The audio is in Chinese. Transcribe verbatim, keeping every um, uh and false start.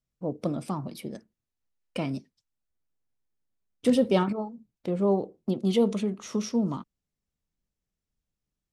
我不能放回去的概念。就是比方说，比如说你你这个不是出数吗？